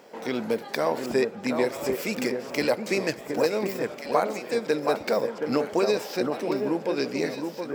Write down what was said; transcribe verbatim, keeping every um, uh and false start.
Que el mercado se diversifique, que las pymes puedan ser parte del mercado. No puede ser que un grupo de diez